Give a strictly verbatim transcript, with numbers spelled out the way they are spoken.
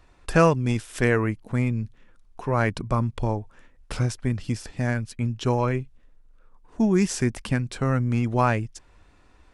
"Tell me, Fairy Queen," cried Bumpo, clasping his hands in joy, "who is it can turn me white?"